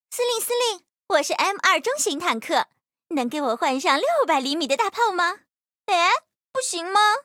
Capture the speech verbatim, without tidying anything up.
司令司令，我是 M 二 中型坦克，能给我换上六百厘米的大炮吗？哎，不行吗？